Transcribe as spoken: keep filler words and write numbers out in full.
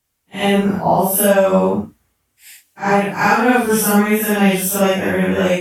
And also, I, I don't know, for some reason, I just feel like they're going to be like,